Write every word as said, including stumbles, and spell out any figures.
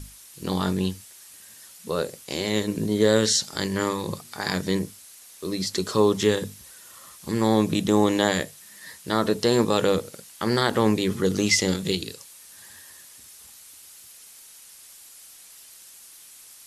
You know what I mean? But, and yes, I know I haven't released the code yet. I'm not going to be doing that. Now, the thing about it, I'm not going to be releasing a video.